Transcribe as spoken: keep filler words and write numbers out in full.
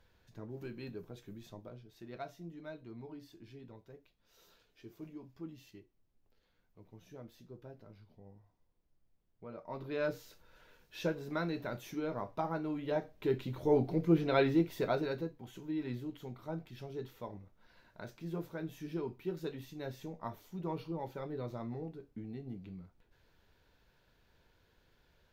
C'est un beau bébé de presque huit cents pages. C'est Les Racines du Mal de Maurice G. Dantec, chez Folio Policier. Donc on suit un psychopathe, hein, je crois. Voilà, Andreas Schatzman est un tueur, un paranoïaque qui croit au complot généralisé, qui s'est rasé la tête pour surveiller les os de son crâne qui changeait de forme. Un schizophrène sujet aux pires hallucinations, un fou dangereux enfermé dans un monde, une énigme.